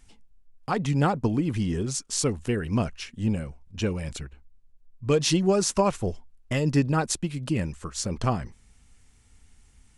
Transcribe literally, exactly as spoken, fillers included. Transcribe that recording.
"I do not believe he is so very much, you know," Joe answered. But she was thoughtful and did not speak again for some time.